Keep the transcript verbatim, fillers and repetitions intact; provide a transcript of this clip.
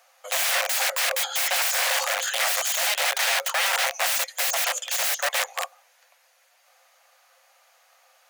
Literatur- und musikwissenschaftliches Studium ab.